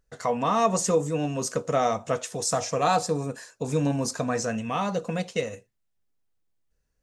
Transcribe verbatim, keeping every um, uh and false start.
acalmar? Você ouviu uma música pra, pra te forçar a chorar? Você ouviu ouviu uma música mais animada? Como é que é?